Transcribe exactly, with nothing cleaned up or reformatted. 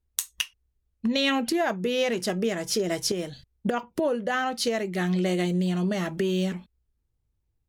Nino tye abiro i cabit acel acel dok pol dano cito i gang lega i nino me abiro.